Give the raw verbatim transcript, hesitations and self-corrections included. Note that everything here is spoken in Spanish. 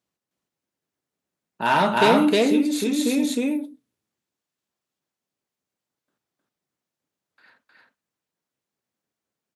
Ah, ok, ah, okay. Sí, sí, sí, sí, sí.